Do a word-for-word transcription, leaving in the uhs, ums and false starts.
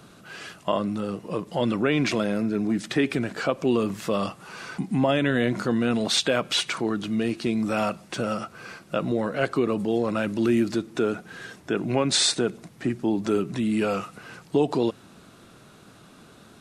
on the uh, on the rangeland, and we've taken a couple of uh, minor incremental steps towards making that uh, that more equitable. And I believe that the that once that people the the uh, local